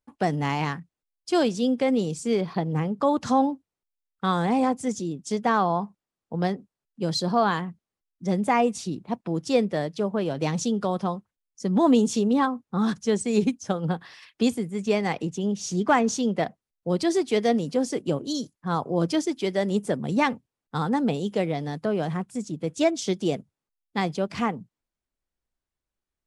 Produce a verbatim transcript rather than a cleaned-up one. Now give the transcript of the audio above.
本来啊就已经跟你是很难沟通啊，要要自己知道哦。我们有时候啊人在一起，他不见得就会有良性沟通，是莫名其妙啊，就是一种啊彼此之间呢、啊、已经习惯性的，我就是觉得你就是有意啊，我就是觉得你怎么样啊。那每一个人呢都有他自己的坚持点，那你就看